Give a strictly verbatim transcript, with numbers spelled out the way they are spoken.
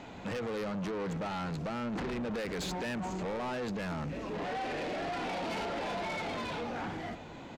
Heavily on George Barnes. Barnes hitting the deck. A stamp flies down.